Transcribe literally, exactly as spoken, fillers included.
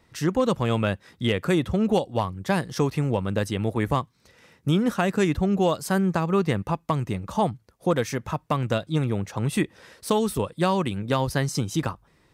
直播的朋友们也可以通过网站收听我们的节目回放。您还可以通过 三 w 点 팟빵 点 com 或者是 팟빵的应用程序搜索一零一三信息港。